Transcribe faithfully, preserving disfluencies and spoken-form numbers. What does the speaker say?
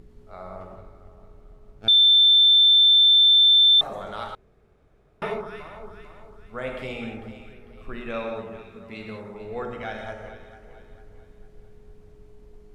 Uh, ranking credo would be to reward the guy that had